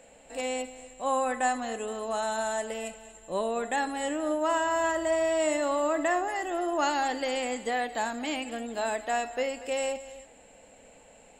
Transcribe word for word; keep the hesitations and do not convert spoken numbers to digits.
के ओ डमरू वाले, ओ डमरू वाले, ओ डमरू वाले, जटा में गंगा टपके।